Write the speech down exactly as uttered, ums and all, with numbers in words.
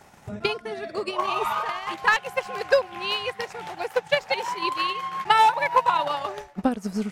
Piękne, że drugie miejsce. I tak jesteśmy dumni, jesteśmy po prostu przeszczęśliwi. Mało brakowało. Bardzo wzruszające.